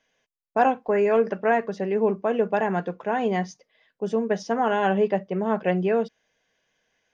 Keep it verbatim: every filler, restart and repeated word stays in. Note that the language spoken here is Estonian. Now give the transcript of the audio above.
Paraku ei olda praegusel juhul palju paremad Ukrainast, kus umbes samal ajal hõigati maha grandioosne